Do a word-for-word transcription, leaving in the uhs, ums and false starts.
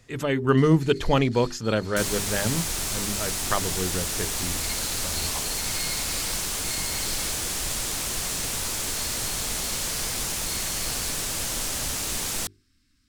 If I remove the twenty books that I've read with them, I've probably read fifty.